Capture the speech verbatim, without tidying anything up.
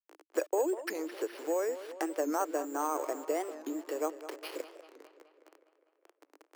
The old prince's voice and the mother now and then interrupted her.